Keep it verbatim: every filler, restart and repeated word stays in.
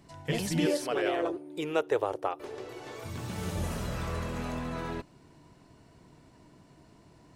S B S Malayalam ഇന്നത്തെ വാർത്ത.